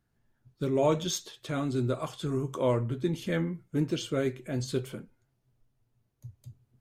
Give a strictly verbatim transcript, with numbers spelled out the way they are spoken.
The largest towns in the Achterhoek are Doetinchem, Winterswijk and Zutphen.